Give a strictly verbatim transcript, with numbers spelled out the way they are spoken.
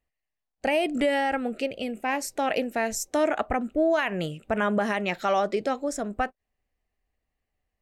trader, mungkin investor, investor perempuan nih penambahannya. Kalau waktu itu aku sempat